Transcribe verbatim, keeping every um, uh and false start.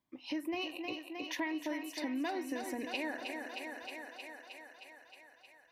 His name, his name translates to Moses in Arabic.